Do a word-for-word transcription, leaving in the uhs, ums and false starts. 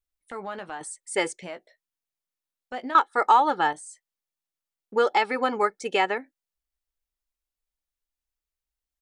For one of us, says Pip. But not for all of us. Will everyone work together?